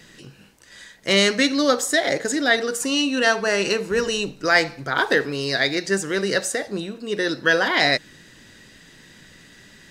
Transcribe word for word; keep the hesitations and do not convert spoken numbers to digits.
And Big Lou upset because he like, look, seeing you that way, it really like bothered me. Like, it just really upset me. You need to relax.